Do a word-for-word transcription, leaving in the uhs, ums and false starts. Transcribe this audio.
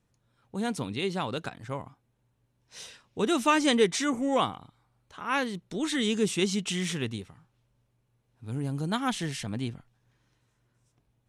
我想总结一下我的感受啊，我就发现这知乎啊，它不是一个学习知识的地方。我说杨哥，那是什么地方？